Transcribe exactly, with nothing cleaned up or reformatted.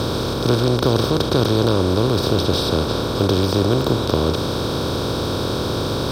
Rydw i'n gorfod gyrru yn aml wythnos nesaf, ond dydw i ddim yn gwybod